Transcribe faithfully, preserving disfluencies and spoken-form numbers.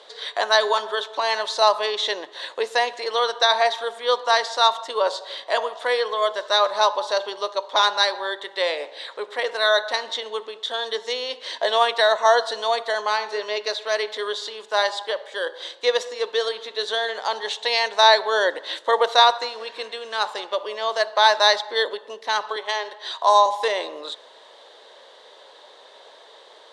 and thy wondrous plan of salvation. We thank thee, Lord, that thou hast revealed thyself to us, and we pray, Lord, that thou would help us as we look upon thy word today. We pray that our attention would be turned to thee, anoint our hearts, anoint our minds, and make us ready to receive thy scripture. Give us the ability to discern and understand thy word, for without thee we can do nothing, but we know that by thy Spirit we can comprehend all things.